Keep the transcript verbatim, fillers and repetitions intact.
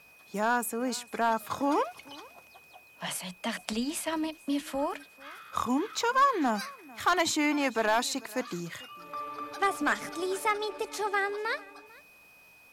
Ja, so ist brav. Komm. Was hat doch Lisa mit mir vor? Komm, Giovanna. Ich habe eine schöne Überraschung für dich. Was macht Lisa mit der Giovanna?